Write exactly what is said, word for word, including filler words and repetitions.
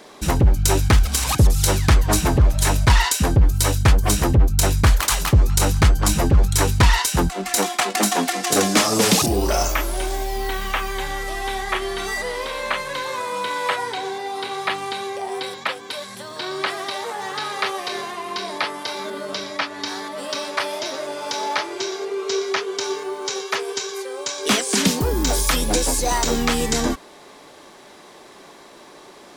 If you wanna see the side of me, then